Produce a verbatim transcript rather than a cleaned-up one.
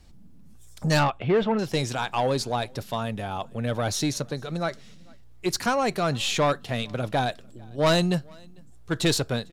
Now, here's one of the things that I always like to find out whenever I see something. I mean, like, it's kind of like on Shark Tank, but I've got one participant